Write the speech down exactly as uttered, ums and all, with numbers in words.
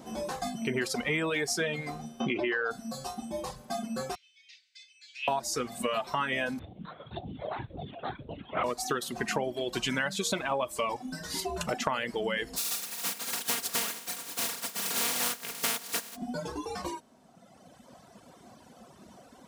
You can hear some aliasing. You hear loss of uh, high end. Now let's throw some control voltage in there. It's just an L F O, a triangle wave.